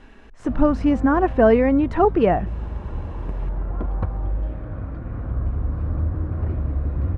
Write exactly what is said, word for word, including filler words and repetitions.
Suppose he is not a failure in Utopia?